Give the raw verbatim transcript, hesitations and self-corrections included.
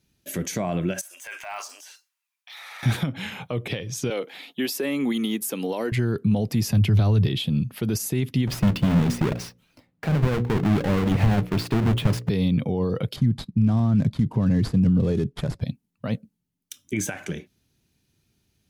for a trial of less than ten thousand. Okay, so you're saying we need some larger multi-center validation for the safety of C T and A C S, kind of like what we already have for stable chest pain or acute, non-acute coronary syndrome related chest pain, right? Exactly.